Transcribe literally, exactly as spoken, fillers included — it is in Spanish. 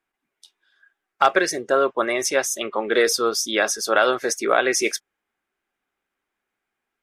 Ha presentado ponencias en congresos y asesorado en festivales y exposiciones.